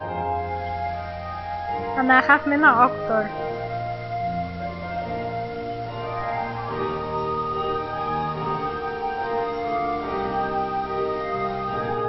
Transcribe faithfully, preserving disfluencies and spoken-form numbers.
انا اخاف منها اكتر.